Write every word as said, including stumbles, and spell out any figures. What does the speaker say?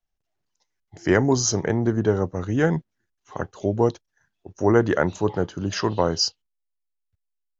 Und wer muss es am Ende wieder reparieren?, fragt Robert, obwohl er die Antwort natürlich schon weiß.